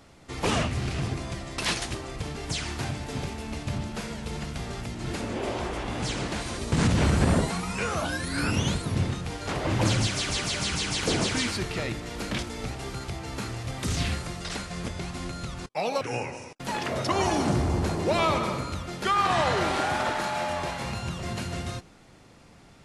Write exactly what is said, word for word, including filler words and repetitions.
Piece of cake. All up. Two, one, go!